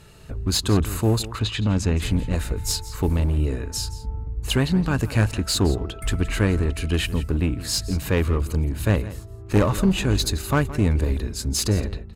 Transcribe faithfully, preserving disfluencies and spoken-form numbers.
withstood forced Christianization efforts for many years. Threatened by the Catholic sword to betray their traditional beliefs in favor of the new faith, they often chose to fight the invaders instead.